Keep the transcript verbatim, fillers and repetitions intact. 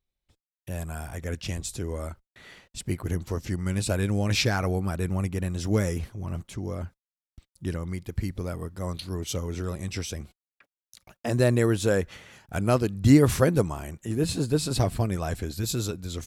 and uh, I got a chance to uh, speak with him for a few minutes. I didn't want to shadow him. I didn't want to get in his way. I want him to, uh, you know, meet the people that were going through. So it was really interesting. And then there was a another dear friend of mine. This is this is how funny life is. This is a, there's a